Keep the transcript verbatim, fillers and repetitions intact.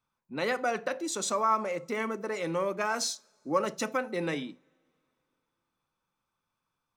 nayaɓal tati so sawama e temedere e nogas wona capanɗe nayi.